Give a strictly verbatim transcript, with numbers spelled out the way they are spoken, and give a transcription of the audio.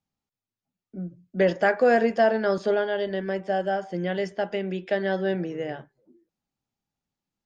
Bertako herritarren auzolanaren emaitza da seinaleztapen bikaina duen bidea.